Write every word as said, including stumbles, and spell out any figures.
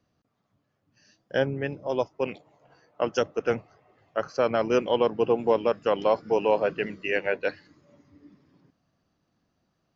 Эн мин олохпун алдьаппытыҥ, Оксаналыын олорбутум буоллар дьоллоох буолуох этим диэҥ этэ